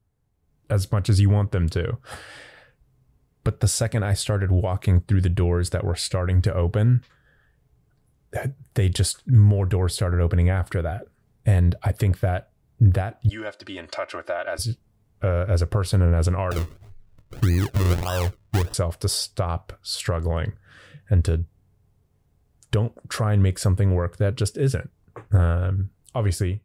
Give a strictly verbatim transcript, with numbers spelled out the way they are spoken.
as much as you want them to. But the second I started walking through the doors that were starting to open, they just, more doors started opening after that. And I think that that you have to be in touch with that as uh, as a person and as an artist. You allow yourself to stop struggling and to don't try and make something work that just isn't. Um, obviously,